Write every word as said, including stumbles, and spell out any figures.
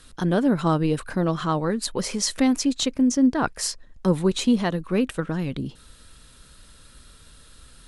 Another hobby of Colonel Howard's was his fancy chickens and ducks, of which he had a great variety.